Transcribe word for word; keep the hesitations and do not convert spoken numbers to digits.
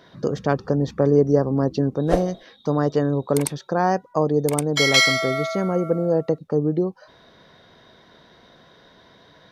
तो स्टार्ट करने से पहले यदि आप हमारे चैनल पर नए हैं तो हमारे चैनल को कर लें सब्सक्राइब और ये दबाने बेल आइकन पर, जिससे हमारी बनी हुई टेक्निकल वीडियो